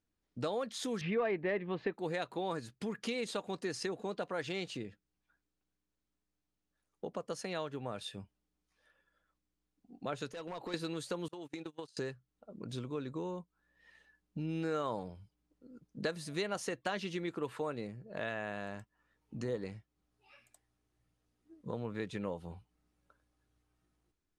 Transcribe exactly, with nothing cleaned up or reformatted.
Da onde surgiu a ideia de você correr a Conrads? Por que isso aconteceu? Conta pra gente. Opa, tá sem áudio, Márcio. Márcio, tem alguma coisa? Não estamos ouvindo você. Desligou, ligou? Não. Deve ver na setagem de microfone é, dele. Vamos ver de novo.